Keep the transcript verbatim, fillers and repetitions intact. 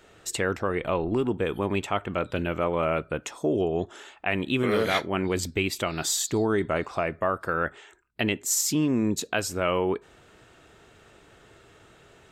territory a little bit when we talked about the novella The Toll, and even Ugh. though that one was based on a story by Clive Barker, and it seemed as though